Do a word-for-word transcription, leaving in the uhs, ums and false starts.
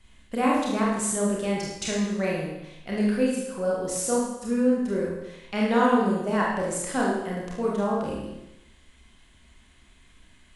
But after that the snow began to turn to rain, and the crazy quilt was soaked through and through, and not only that, but his coat and the poor doll baby.